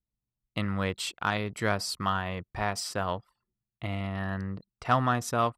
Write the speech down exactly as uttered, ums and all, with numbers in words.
in which I address my past self and tell myself